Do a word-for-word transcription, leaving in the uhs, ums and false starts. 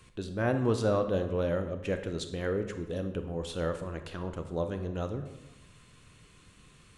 Does Mademoiselle Danglars object to this marriage with M. de Morcerf on account of loving another?